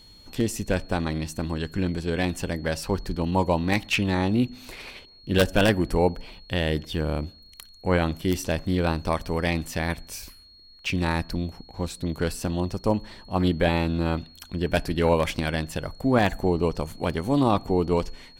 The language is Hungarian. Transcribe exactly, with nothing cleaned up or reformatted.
készítettem, megnéztem, hogy a különböző rendszerekben ezt hogy tudom magam megcsinálni, illetve legutóbb egy ö, olyan készlet nyilvántartó rendszert csináltunk, hoztunk össze, mondhatom, amiben ö, ugye be tudja olvasni a rendszer a kú er kódot, a, vagy a vonalkódot,